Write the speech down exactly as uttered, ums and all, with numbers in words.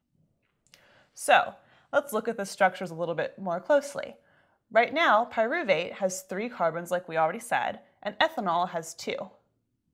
So let's look at the structures a little bit more closely. Right now, pyruvate has three carbons like we already said, and ethanol has two.